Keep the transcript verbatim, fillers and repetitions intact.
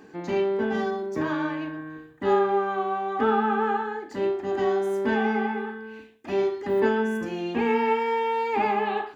Jingle bell time, ah, jingle bells fair, in the frosty air.